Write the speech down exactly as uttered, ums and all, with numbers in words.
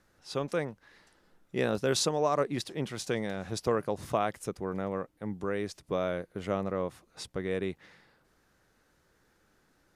something, you know, there's some a lot of interesting uh, historical facts that were never embraced by a genre of spaghetti.